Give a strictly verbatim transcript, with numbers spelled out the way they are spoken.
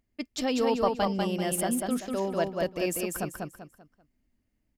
ಪೃಚ್ಛಯೋಪಪನ್ನೇನ ಸಂತುಷ್ಟೋ ವರ್ತತೆ ಸುಖಂ.